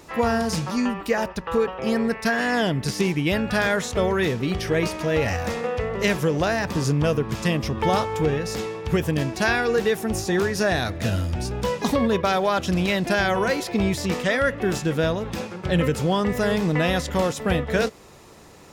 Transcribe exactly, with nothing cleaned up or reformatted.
Likewise, you've got to put in the time to see the entire story of each race play out. Every lap is another potential plot twist with an entirely different series of outcomes. Only by watching the entire race can you see characters develop. And if it's one thing the NASCAR Sprint Cup